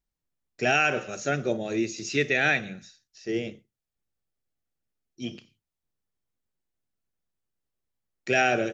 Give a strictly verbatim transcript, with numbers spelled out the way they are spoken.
Claro, pasaron como diecisiete años, sí. Y claro,